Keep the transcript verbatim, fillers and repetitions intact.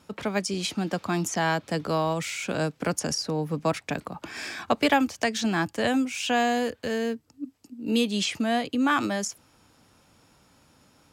doprowadziliśmy do końca tegoż procesu wyborczego. Opieram to także na tym, że y, mieliśmy i mamy